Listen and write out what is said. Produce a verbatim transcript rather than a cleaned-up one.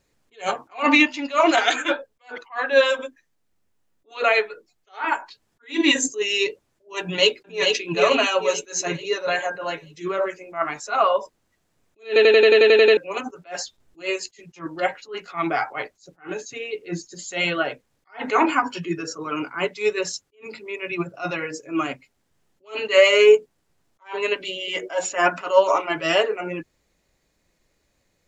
you know, I want to be a Chingona. But part of what I've thought previously would make me a Chingona was this idea that I had to, like, do everything by myself. One of the best ways to directly combat white supremacy is to say, like, I don't have to do this alone. I do this in community with others. And, like, one day I'm going to be a sad puddle on my bed and I'm going to